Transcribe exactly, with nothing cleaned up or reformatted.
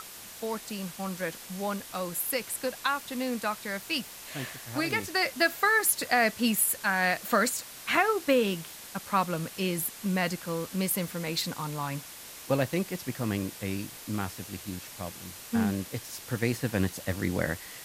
fourteen hundred, one oh six. Good afternoon, Doctor Afif. Thank you for having We'll get me. to the, the first uh, piece uh, first. How big a problem is medical misinformation online? Well, I think it's becoming a massively huge problem, mm. and it's pervasive and it's everywhere.